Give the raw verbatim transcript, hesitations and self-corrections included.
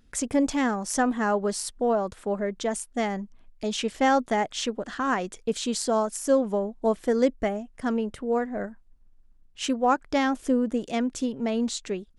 Mexican Town somehow was spoiled for her just then, and she felt that she would hide if she saw Silvio or Felipe coming toward her. She walked down through the empty main street,